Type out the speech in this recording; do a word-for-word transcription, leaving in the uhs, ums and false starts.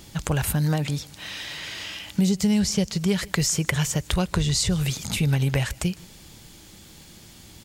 pour la fin de ma vie. Mais je tenais aussi à te dire que c'est grâce à toi que je survis. Tu es ma liberté.